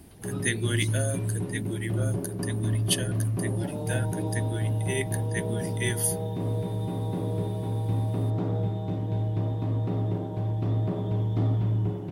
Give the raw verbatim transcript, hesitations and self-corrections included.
Kategori A, Kategori B, Kategori C, Kategori D, Kategori E, Kategori F.